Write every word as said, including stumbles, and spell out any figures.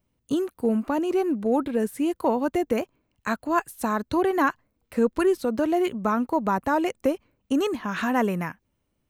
ᱤᱧ ᱠᱳᱢᱯᱟᱱᱤ ᱨᱮᱱ ᱵᱳᱨᱰ ᱨᱟᱹᱥᱤᱭᱟᱹ ᱠᱚ ᱦᱚᱛᱮᱛᱮ ᱟᱠᱚᱣᱟᱜ ᱥᱟᱨᱛᱷᱚ ᱨᱮᱱᱟᱜ ᱠᱷᱟᱹᱯᱟᱹᱨᱤ ᱥᱚᱫᱚᱨ ᱞᱟᱹᱜᱤᱫ ᱵᱟᱝ ᱠᱚ ᱵᱟᱛᱟᱣ ᱞᱮᱫᱛᱮ ᱤᱧᱤᱧ ᱦᱟᱦᱟᱲᱟ ᱞᱮᱱᱟ ᱾